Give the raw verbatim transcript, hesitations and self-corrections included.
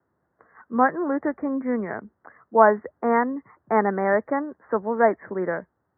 Martin Luther King Junior was an an American civil rights leader.